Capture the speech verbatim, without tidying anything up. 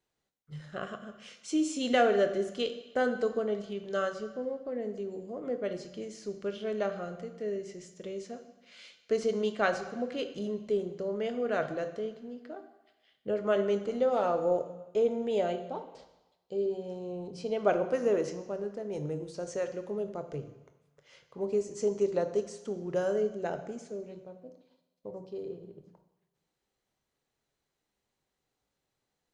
Sí, sí, la verdad es que tanto con el gimnasio como con el dibujo me parece que es súper relajante, te desestresa. Pues en mi caso como que intento mejorar la técnica. Normalmente lo hago en mi iPad. Eh, sin embargo, pues de vez en cuando también me gusta hacerlo como en papel. Como que sentir la textura del lápiz sobre el papel. Como que